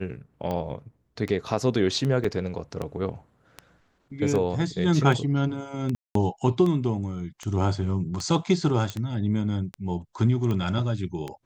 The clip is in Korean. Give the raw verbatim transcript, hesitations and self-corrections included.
어 되게 가서도 열심히 하게 되는 것 같더라고요. 이게 그래서 예, 헬스장 친구 가시면은 뭐 어떤 운동을 주로 하세요? 뭐 서킷으로 하시나 아니면은 뭐 근육으로 나눠 가지고